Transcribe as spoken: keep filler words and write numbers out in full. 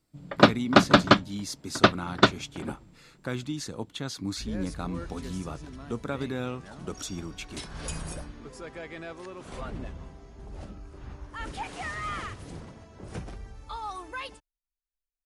kterými se řídí spisovná čeština. Každý se občas musí někam podívat. Do pravidel, do příručky.